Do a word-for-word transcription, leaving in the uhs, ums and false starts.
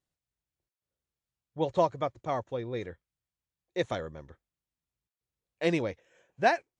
We'll talk about the power play later. If I remember. Anyway, that